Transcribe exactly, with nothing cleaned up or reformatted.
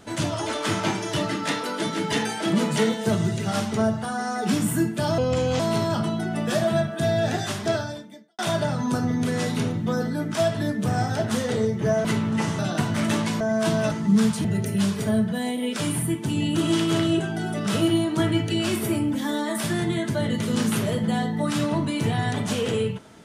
मुझे कब था पता इसका, तेरे प्रेम का एक तारा मन में यूं पल पल बाजेगा। मुझे थी खबर इसकी, मेरे मन के सिंहासन पर तू सदा को यूं बिराजे।